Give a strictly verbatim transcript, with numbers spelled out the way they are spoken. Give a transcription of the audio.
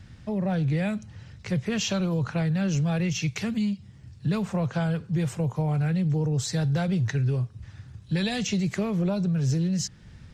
ئەو ڕایگەیان کە پێش شەڕی ئۆکراینە ژمارەیەکی کەمی لەو بێفڕۆکەوانانی بۆ ڕووسیا دابین کردووە. لەلایەکی دیکەوە ڤلادیمیر زێلێنسکی